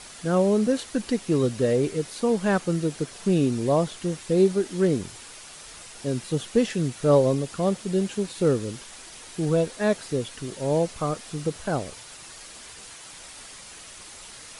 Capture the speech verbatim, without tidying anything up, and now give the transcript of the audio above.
Now on this particular day it so happened that the Queen lost her favourite ring, and suspicion fell on the confidential servant who had access to all parts of the palace.